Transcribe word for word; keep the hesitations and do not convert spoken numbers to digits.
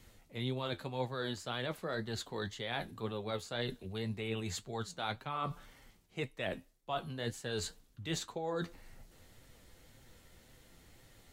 and you want to come over and sign up for our Discord chat, go to the website, win daily sports dot com, hit that button that says Discord,